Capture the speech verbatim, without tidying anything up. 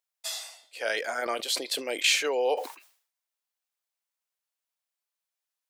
Okay, and I just need to make sure